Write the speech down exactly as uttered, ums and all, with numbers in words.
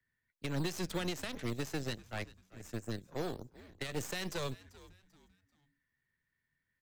You know, this is twentieth century. This isn't like, this isn't old. They had a sense of